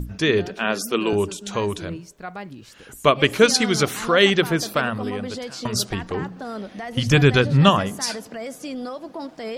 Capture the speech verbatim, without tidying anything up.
did as the Lord told him. But because he was afraid of his family and the townspeople, he did it at night